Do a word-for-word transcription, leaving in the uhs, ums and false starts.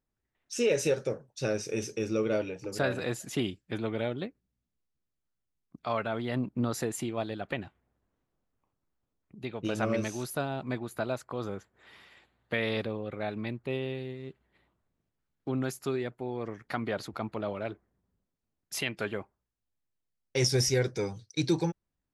Sí, es cierto. O sea, es, es, es lograble, es O sea, es, lograble. es- sí, es lograble. Ahora bien, no sé si vale la pena. Digo, Y pues a no mí me es. gusta, me gustan las cosas, pero realmente uno estudia por cambiar su campo laboral, siento yo. Eso es cierto. ¿Y tú cómo